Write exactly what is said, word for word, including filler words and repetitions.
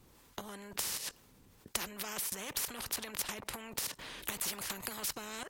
Und dann war es selbst noch zu dem Zeitpunkt, als ich im Krankenhaus war,